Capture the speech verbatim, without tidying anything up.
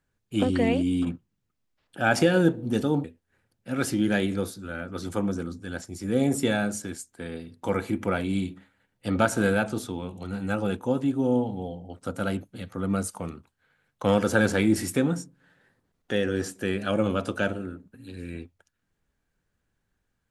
Ok, y hacía de, de todo. Es recibir ahí los, la- los informes de, los, de las incidencias, este, corregir por ahí en base de datos o, o en, en algo de código o, o tratar ahí eh, problemas con, con otras áreas ahí de sistemas. Pero este, ahora me va a tocar eh,